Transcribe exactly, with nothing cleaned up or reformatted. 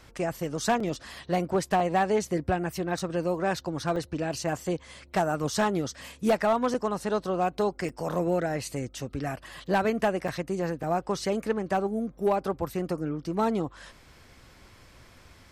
que hace dos años. La encuesta de edades del Plan Nacional sobre Drogas, como sabes, Pilar, se hace cada dos años. Y acabamos de conocer otro dato que corrobora este hecho, Pilar. La venta de cajetillas de tabaco se ha incrementado en un cuatro por ciento en el último año.